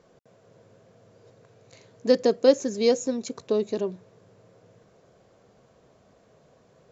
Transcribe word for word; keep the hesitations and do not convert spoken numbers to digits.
дтп с известным тиктокером